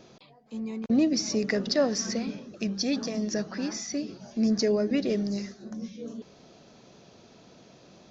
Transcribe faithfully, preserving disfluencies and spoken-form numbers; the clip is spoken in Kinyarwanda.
inyoni n'ibisiga byose, ibyigenza ku isi, ni jye wabiremye.